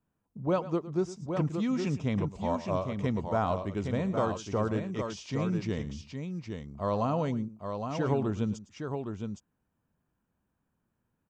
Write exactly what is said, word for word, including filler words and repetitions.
Well, the, this well, confusion, this came, confusion apart, uh, came about because came Vanguard about started because Vanguard exchanging, exchanging, are allowing, are allowing shareholders in shareholders in.